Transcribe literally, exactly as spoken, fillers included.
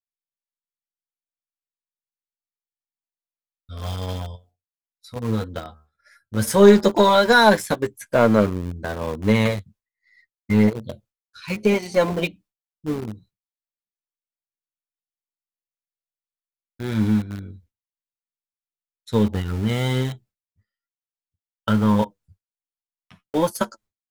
ああ、そうなんだ。まあ、そういうところが差別化なんだろうね。ね、なんか、回転寿司あんまり、うん、うん、うん、うん。そうだよね。あの、大阪、